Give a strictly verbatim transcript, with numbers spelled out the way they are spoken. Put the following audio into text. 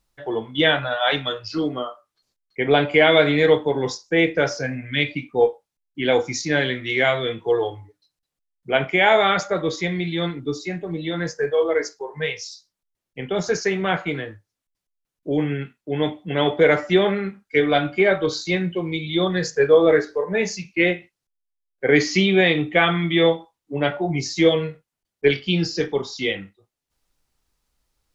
colombiana, Ayman Juma, que blanqueaba dinero por los Zetas en México y la Oficina del Envigado en Colombia. Blanqueaba hasta doscientos millones de dólares por mes. Entonces se imaginen, un, uno, una operación que blanquea doscientos millones de dólares por mes y que recibe en cambio una comisión del quince por ciento.